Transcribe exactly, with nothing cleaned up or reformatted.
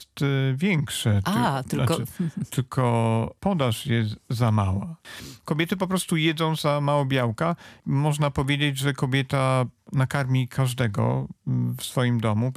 większe. A, ty, tylko... Znaczy, tylko podaż jest za mała. Kobiety po prostu jedzą za mało białka. Można powiedzieć, że kobieta nakarmi każdego w swoim domu.